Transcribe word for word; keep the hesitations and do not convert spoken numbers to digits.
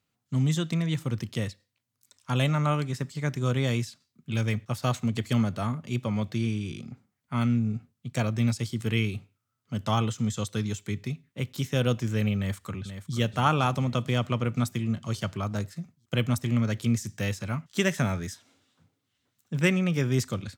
Νομίζω ότι είναι διαφορετικές. Αλλά είναι ανάλογα και σε ποια κατηγορία είσαι. Δηλαδή, θα φτάσουμε και πιο μετά. Είπαμε ότι αν η καραντίνα σε έχει βρει με το άλλο σου μισό στο ίδιο σπίτι, εκεί θεωρώ ότι δεν είναι εύκολο. Για τα άλλα άτομα τα οποία απλά πρέπει να στείλουν. Όχι απλά, εντάξει. Πρέπει να στείλουν μετακίνηση τέσσερα. Κοίταξε να δεις. Δεν είναι και δύσκολες.